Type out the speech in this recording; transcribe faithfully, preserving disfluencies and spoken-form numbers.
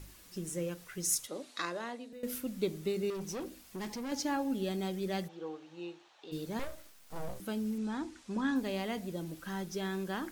kkiriza ya Kristo abaali beefudde ebbereegi nga tebakyawulira na biragiro bye. Era oluvannyuma Mwanga yalagira Mukaajanga